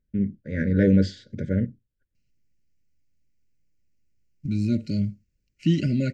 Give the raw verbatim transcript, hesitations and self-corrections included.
يعني لا يمس، انت فاهم. بالظبط اه. في هما